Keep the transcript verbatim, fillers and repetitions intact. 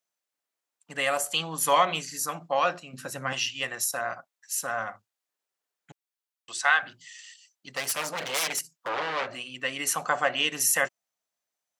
E daí elas têm os homens, eles não podem fazer magia nessa, nessa sabe? E daí são as mulheres que podem, e daí eles são cavalheiros e certo